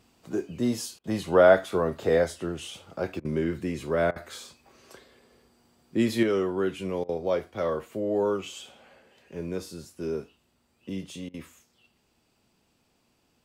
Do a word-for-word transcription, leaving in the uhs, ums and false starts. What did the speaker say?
th these these racks are on casters. I can move these racks. These are the original LifePower fours, and this is the E G